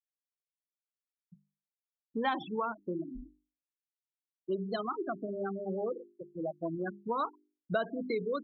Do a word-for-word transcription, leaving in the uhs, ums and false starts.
la joie de l'amour. Évidemment, quand on est amoureux, c'est la première fois, bah tout est beau,